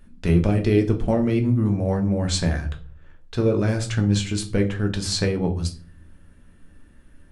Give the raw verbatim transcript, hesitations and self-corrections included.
Day by day the poor maiden grew more and more sad, till at last her mistress begged her to say what was